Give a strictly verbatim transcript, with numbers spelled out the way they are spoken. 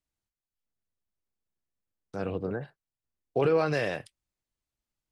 なるほどね。俺はね、